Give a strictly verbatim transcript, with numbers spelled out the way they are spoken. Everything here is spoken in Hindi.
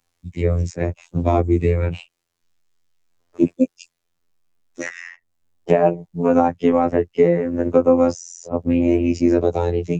Beyoncé, बॉबी देओल। यार मजाक की बात हटके मेरे को तो बस अपनी यही चीजें बतानी थी।